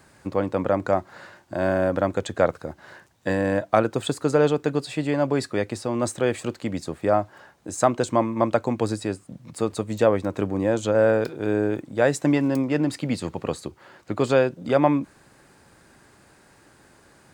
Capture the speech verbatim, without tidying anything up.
ewentualnie tam bramka, e, bramka czy kartka. E, ale to wszystko zależy od tego, co się dzieje na boisku, jakie są nastroje wśród kibiców. Ja sam też mam, mam taką pozycję, co, co widziałeś na trybunie, że y, ja jestem jednym, jednym z kibiców po prostu. Tylko że ja mam